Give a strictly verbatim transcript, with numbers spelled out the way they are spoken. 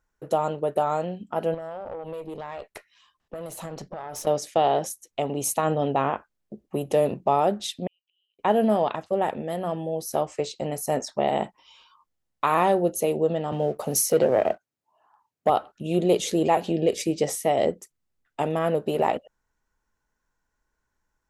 done, we're done. I don't know. Or maybe like when it's time to put ourselves first and we stand on that, we don't budge. Maybe. I don't know. I feel like men are more selfish in a sense where I would say women are more considerate. But you literally, like you literally just said, a man would be like,